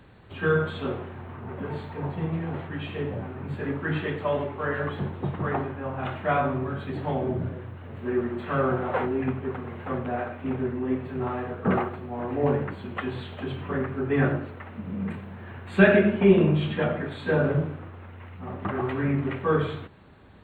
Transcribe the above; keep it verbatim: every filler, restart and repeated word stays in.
Church, so just continue to appreciate that. He said he appreciates all the prayers. Just pray that they'll have traveling mercies home as they return. I believe they're going to come back either late tonight or early tomorrow morning. So just, just pray for them. Second Kings chapter seven. I'm going to read the first